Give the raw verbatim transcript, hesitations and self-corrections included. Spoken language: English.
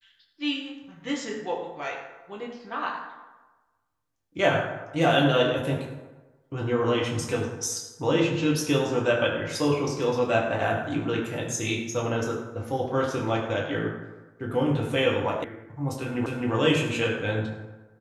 See, this is what we like when it's not. Yeah, yeah, and uh, I think when your relation skills, relationship skills are that bad, your social skills are that bad, you really can't see someone as a, a full person like that. You're you're going to fail, like almost in any, in any relationship, and